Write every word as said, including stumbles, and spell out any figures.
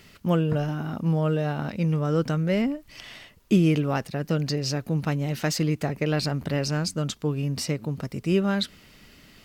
molt, molt innovador també, i l'altre doncs, és acompanyar i facilitar que les empreses doncs, puguin ser competitives,